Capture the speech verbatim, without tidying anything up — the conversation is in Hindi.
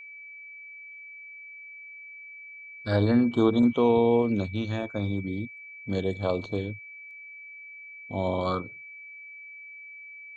एलन ट्यूरिंग तो नहीं है कहीं भी मेरे ख्याल से। और